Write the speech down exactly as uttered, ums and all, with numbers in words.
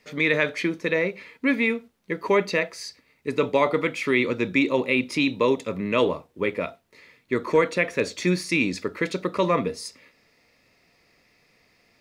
For me to have truth today, review. Your cortex is the bark of a tree, or the B O A T, boat of Noah. Wake up. Your cortex has two C's for Christopher Columbus.